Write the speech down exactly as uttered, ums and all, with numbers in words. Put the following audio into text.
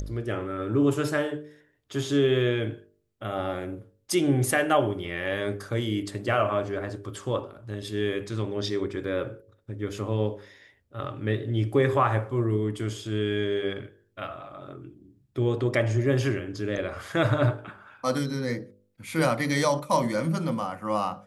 怎么讲呢？如果说三就是呃近三到五年可以成家的话，我觉得还是不错的。但是这种东西，我觉得有时候呃没你规划，还不如就是呃多多赶紧去认识人之类的。啊，对对对，是啊，这个要靠缘分的嘛，是吧？